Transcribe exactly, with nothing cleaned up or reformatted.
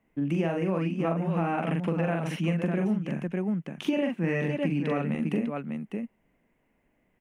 El día de hoy vamos a responder a la siguiente pregunta. ¿Quieres ver espiritualmente?